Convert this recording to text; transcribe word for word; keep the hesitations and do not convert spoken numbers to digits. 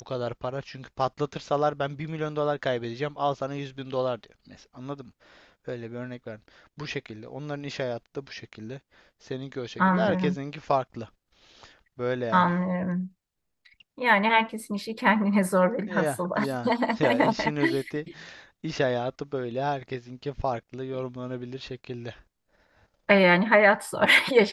Bu kadar para, çünkü patlatırsalar ben bir milyon dolar kaybedeceğim. Al sana yüz bin dolar diyor. Mesela, anladın mı? Öyle bir örnek verdim. Bu şekilde. Onların iş hayatı da bu şekilde. Seninki o şekilde. Anlıyorum. Herkesinki farklı. Böyle yani. Anlıyorum. Yani herkesin işi kendine zor Ya velhasıl var. ya ya işin özeti, iş hayatı böyle. Herkesinki farklı yorumlanabilir şekilde. E, Yani hayat zor.